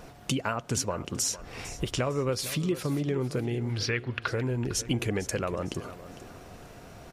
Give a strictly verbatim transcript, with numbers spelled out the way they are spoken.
die Art des Wandels. Ich glaube, was viele Familienunternehmen sehr gut können, ist inkrementeller Wandel.